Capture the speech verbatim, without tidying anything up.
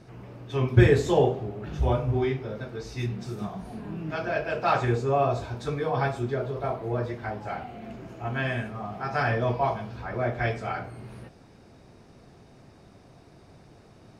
准备受苦传福音的那个心智啊。那在在大学的时候，曾利用寒暑假就到国外去开展，阿妹啊，那他也要报名海外开展。